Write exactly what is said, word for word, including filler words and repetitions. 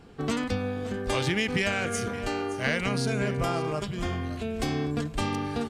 Così mi piace e non se ne parla più.